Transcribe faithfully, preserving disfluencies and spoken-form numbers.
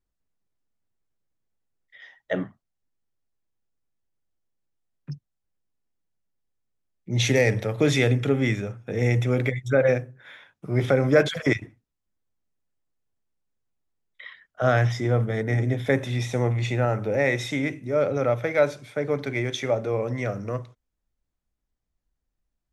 Eh, incidente, così all'improvviso. E ti vuoi organizzare, vuoi fare un viaggio lì? Ah sì, va bene, in effetti ci stiamo avvicinando. Eh sì, io- allora fai caso- fai conto che io ci vado ogni anno